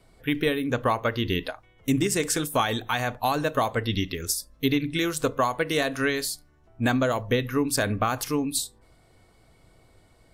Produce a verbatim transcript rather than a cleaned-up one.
Preparing the property data. In this Excel file, I have all the property details. It includes the property address, number of bedrooms and bathrooms,